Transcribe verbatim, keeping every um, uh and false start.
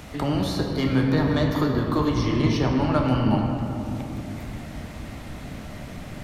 Réponse et me permettre de corriger légèrement l'amendement.